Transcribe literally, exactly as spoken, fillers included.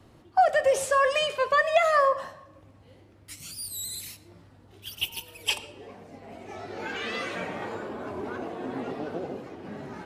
Oh, dat is zo lief van jou.